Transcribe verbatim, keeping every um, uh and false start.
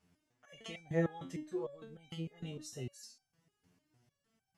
I came here wanting to avoid making any mistakes.